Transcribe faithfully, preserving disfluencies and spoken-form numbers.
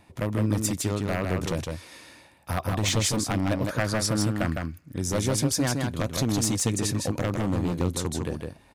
opravdu necítil dál dobře. A odešel jsem a neodcházel jsem nikam. Zažil jsem si nějaký dva, tři měsíce, kdy jsem opravdu nevěděl, co bude.